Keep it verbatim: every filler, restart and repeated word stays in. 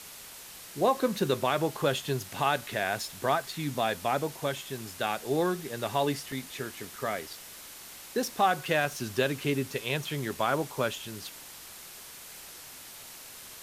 Welcome to the Bible Questions podcast, brought to you by Bible Questions dot org and the Holly Street Church of Christ. This podcast is dedicated to answering your Bible questions